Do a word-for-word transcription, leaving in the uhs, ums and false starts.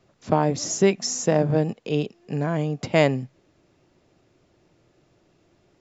five, six, seven, eight, nine, ten.